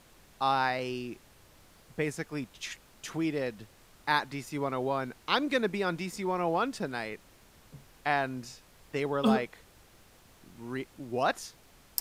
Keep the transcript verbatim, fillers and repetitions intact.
I basically t- tweeted at D C one oh one, I'm going to be on D C one oh one tonight. And they were like, Re- what?